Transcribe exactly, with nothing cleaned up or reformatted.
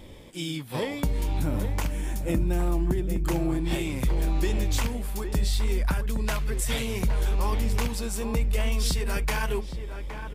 Evil. Hey. Huh. And now I'm really going in. Been the truth with this shit, I do not pretend. All these losers in the game, shit, I gotta